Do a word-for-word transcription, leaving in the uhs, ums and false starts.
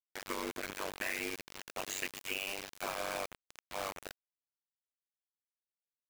goes until May of sixteen. Uh, uh,